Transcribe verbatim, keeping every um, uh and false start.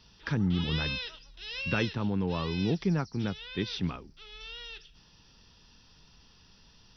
間にもなり、抱いた者は動けなくなってしまう。